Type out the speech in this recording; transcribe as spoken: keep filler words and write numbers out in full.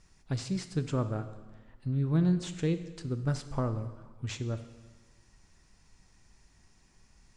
I ceased to draw back, and we went in straight to the best parlour, where she left me.